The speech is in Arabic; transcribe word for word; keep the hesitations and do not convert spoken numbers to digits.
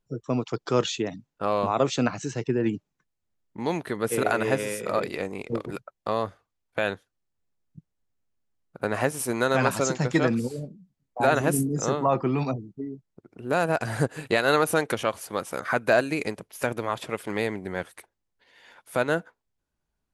فما تفكرش يعني. ما اه اعرفش، انا حاسسها كده ليه. ممكن، بس لا انا حاسس اه إيه... يعني لا اه فعلا. انا حاسس ان انا انا مثلا حسيتها كده ان كشخص. هو لا انا عايزين حاسس الناس اه يطلعوا كلهم اغبياء. لا لا يعني انا مثلا كشخص، مثلا حد قال لي انت بتستخدم عشرة في المية من دماغك، فانا